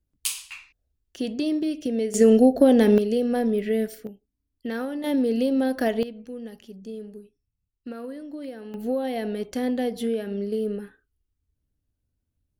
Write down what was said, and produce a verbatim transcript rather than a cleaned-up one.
Kidimbi kimezungukwa na milima mirefu. Naona milima karibu na kidimbwi. Mawingu ya mvua yametanda juu ya mlima.